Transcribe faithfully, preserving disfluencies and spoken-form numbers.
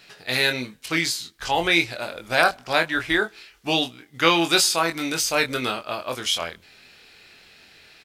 and please call me uh, that. Glad you're here. We'll go this side and this side and then the uh, other side.